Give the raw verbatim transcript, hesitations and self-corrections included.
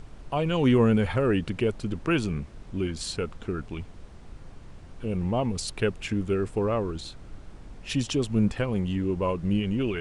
"I know you're in a hurry to get to the prison," Liz said curtly. "And Mama's kept you there for hours. She's just been telling you about me and Yulia."